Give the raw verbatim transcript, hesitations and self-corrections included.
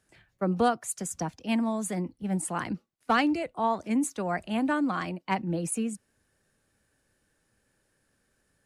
from books to stuffed animals and even slime. Find it all in store and online at Macy's.